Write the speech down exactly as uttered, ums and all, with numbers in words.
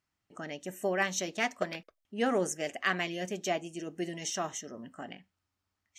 کنه که فوراً شرکت کنه یا روزولت عملیات جدیدی رو بدون شاه شروع میکنه.